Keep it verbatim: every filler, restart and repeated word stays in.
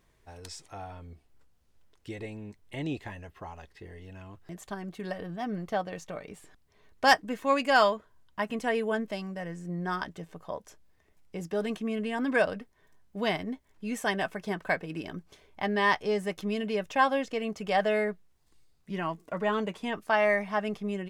as um, getting any kind of product here, you know. It's time to let them tell their stories. But before we go, I can tell you one thing that is not difficult is building community on the road when you sign up for Camp Carpe Diem. And that is a community of travelers getting together, you know, around a campfire, having community